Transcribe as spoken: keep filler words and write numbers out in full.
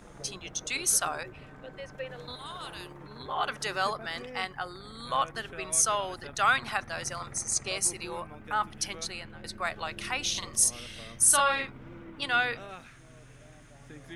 continue to do so, but there's been a lot and lot of development and a lot that have been sold that don't have those elements of scarcity or aren't potentially in those great locations. So, you know,